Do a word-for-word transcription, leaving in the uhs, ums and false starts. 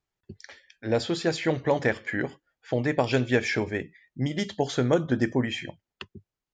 L'association Plantes Air Pur, fondée par Geneviève Chauvet, milite pour ce mode de dépollution.